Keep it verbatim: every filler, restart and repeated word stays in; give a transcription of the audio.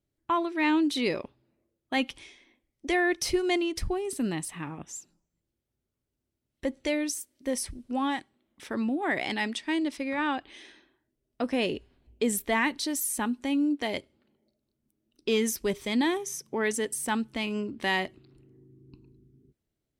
all around you. Like, there are too many toys in this house. But there's this want for more. And I'm trying to figure out, okay, is that just something that is within us? Or is it something that